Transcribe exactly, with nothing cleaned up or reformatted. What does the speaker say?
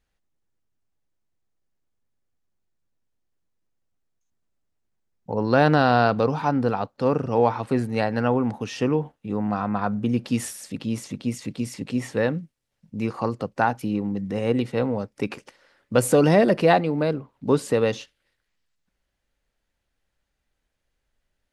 والله انا بروح عند العطار، هو حافظني يعني. انا اول ما اخش له يقوم مع- معبي لي كيس في كيس في كيس في كيس في كيس، فاهم؟ دي خلطة بتاعتي يقوم مديها لي، فاهم؟ واتكل. بس اقولها لك يعني وماله. بص يا باشا،